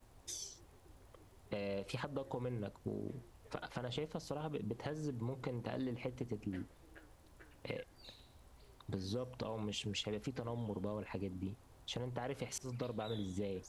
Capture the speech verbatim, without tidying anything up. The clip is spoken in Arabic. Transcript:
آه، في حد اقوى منك و... ف- فانا شايفها الصراحه ب- بتهذب، ممكن تقلل حته ال... آه، بالظبط. اه مش مش هيبقى في تنمر بقى والحاجات دي، عشان انت عارف احساس الضرب عامل ازاي.